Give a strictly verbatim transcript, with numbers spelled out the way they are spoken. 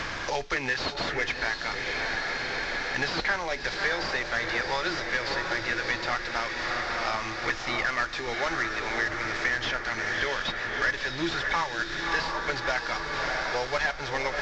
open this switch back up. And this is kind of like the fail-safe idea. Well, it is a fail-safe idea that we had talked about um, with the M R two oh one relay when we were doing the fan shutdown of the doors. Right? If it loses power, this opens back up. Well, what happens when it opens